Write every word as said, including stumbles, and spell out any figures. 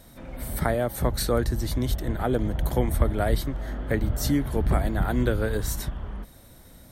Firefox sollte sich nicht in allem mit Chrome vergleichen, weil die Zielgruppe eine andere ist.